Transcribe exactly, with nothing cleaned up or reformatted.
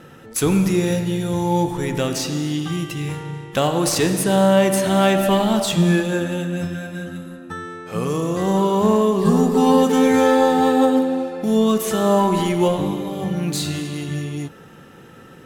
终点又回到起点，到现在才发觉，哦，路过的人我早已忘记。